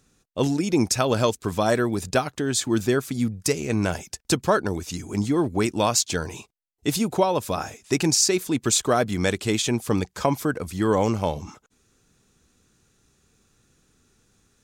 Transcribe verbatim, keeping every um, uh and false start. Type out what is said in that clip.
A leading telehealth provider with doctors who are there for you day and night to partner with you in your weight loss journey. If you qualify, they can safely prescribe you medication from the comfort of your own home.